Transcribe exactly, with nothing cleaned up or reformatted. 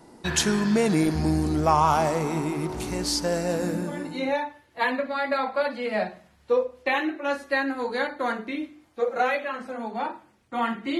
Too many moonlight kisses. ये है and point आपका ये है, तो टेन प्लस टेन हो गया ट्वेंटी, तो राइट आंसर होगा ट्वेंटी।